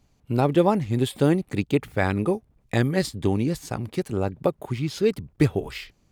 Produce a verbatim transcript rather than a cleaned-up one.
نوجوان ہندوستٲنۍ cricket fan گوٚو ایم ایس دھونی یس سمکھِتھ لگ بھگ خوشی سۭتۍ بے ہوش۔